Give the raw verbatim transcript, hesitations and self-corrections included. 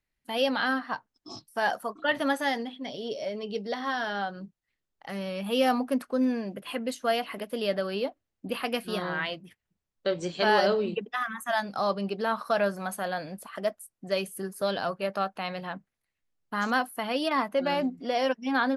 فهي معاها حق. ففكرت مثلا ان احنا ايه نجيب لها. آه، هي ممكن تكون بتحب شوية الحاجات اليدوية، دي حاجة فيها اه. عادي. طب دي حلوة قوي. فبنجيب لها مثلا اه بنجيب لها خرز مثلا، حاجات زي الصلصال او كده تقعد تعملها. فاهمة؟ فهي هتبعد مم. لا إراديا عن